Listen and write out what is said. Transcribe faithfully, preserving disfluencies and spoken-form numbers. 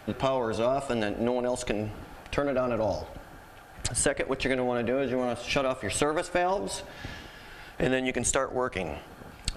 the power is off and that no one else can turn it on at all. Second, what you're going to want to do is you want to shut off your service valves, and then you can start working.